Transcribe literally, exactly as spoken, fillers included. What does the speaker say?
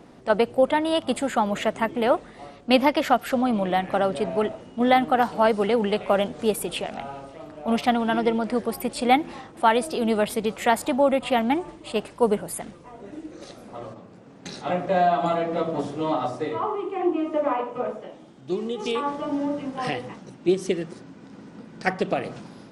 তবে কোটা নিয়ে কিছু সমস্যা থাকলেও মেধাকে সবসময় মূল্যায়ন করা উচিত বলে মূল্যায়ন করা হয় বলে উল্লেখ করেন পিএসসি চেয়ারম্যান। অনুষ্ঠানে অন্যান্যদের মধ্যে উপস্থিত ছিলেন ফার ইস্ট ইউনিভার্সিটি ট্রাস্টি বোর্ডের চেয়ারম্যান শেখ কবির হোসেন। আরেকটা আমার একটা প্রশ্ন আছে, দুর্নীতি হ্যাঁ পিএসসি থাকতে পারে,